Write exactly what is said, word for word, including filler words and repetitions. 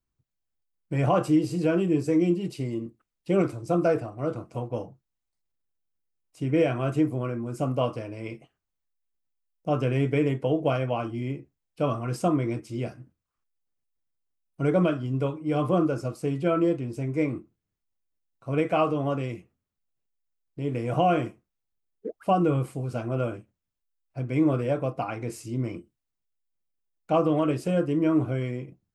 未開始思想呢段聖經之前，請我哋同心低頭，我哋同禱告。慈悲人，我嘅天父，我哋滿心多謝你，多謝你俾你寶貴嘅話語作為我哋生命嘅指引。我哋今日研讀約翰福音第十四章呢一段聖經，求你教導我哋，你離開返到去父神嗰度，係俾我哋一個大嘅使命，教導我哋識得點樣去